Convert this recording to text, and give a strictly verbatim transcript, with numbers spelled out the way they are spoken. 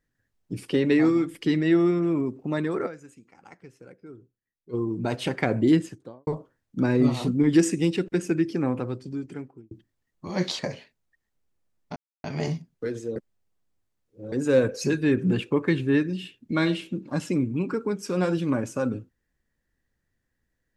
E fiquei meio, Aham. fiquei meio com uma neurose, assim, caraca, será que eu, eu bati a cabeça e tal? Mas Aham. no dia seguinte eu percebi que não, tava tudo tranquilo. Pô, cara. Amém. Pois é. Pois é, pra você vê, das poucas vezes, mas assim, nunca aconteceu nada demais, sabe?